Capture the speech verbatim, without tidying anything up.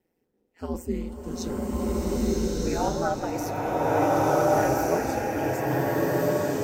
healthy dessert. We all love ice cream, right? Unfortunately,